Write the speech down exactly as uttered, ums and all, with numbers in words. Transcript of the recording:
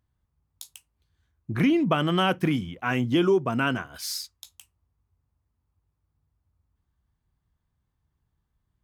Green banana tree and yellow bananas.